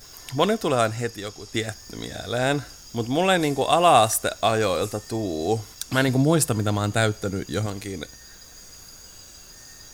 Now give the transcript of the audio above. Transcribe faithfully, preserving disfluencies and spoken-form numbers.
Moni tulee aina heti joku tietty mieleen, mutta mulle ei niinku ala-asteajoilta tuu. Mä en niinku muista, mitä mä oon täyttänyt johonkin